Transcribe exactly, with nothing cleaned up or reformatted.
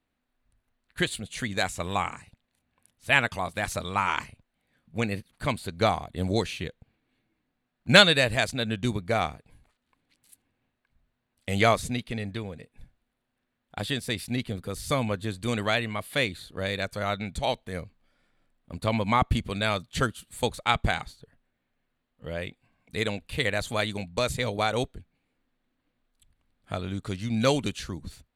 Christmas tree, that's a lie. Santa Claus, that's a lie when it comes to God and worship. None of that has nothing to do with God. And y'all sneaking and doing it. I shouldn't say sneaking because some are just doing it right in my face, right, after I didn't taught them. I'm talking about my people now, church folks I pastor, right? They don't care. That's why you're going to bust hell wide open. Hallelujah, because you know the truth.